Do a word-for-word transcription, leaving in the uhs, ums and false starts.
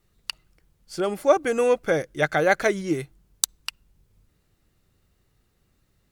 Srɛmfoɔ binom pɛ yakayaka yie.